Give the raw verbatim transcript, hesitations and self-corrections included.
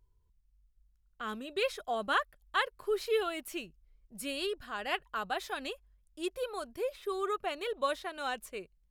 আমি বেশ অবাক আর খুশি হয়েছি যে এই ভাড়ার আবাসনে ইতিমধ্যেই সৌর প্যানেল বসানো আছে।